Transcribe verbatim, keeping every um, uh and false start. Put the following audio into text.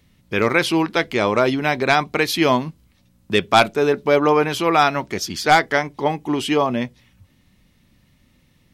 Pero resulta que ahora hay una gran presión de parte del pueblo venezolano que si sacan conclusiones